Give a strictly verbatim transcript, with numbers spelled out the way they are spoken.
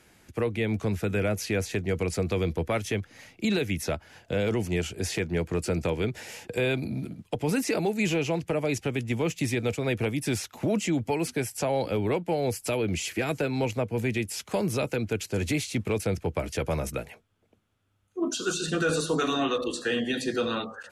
progiem Konfederacja z siedmioprocentowym poparciem i Lewica e, również z siedmioprocentowym. E, opozycja mówi, że rząd Prawa i Sprawiedliwości Zjednoczonej Prawicy skłócił Polskę z całą Europą, z całym światem, można powiedzieć. Skąd zatem te czterdzieści procent poparcia, pana zdaniem? No, przede wszystkim to jest zasługa Donalda Tuska. Im więcej Donald